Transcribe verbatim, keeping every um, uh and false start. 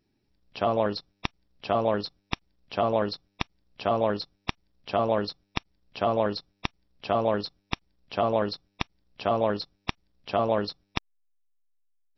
Chalars, Chalars, Chalars, Chalars, Chalars, Chalars, Chalars, Chalars, Chalars, Chalars.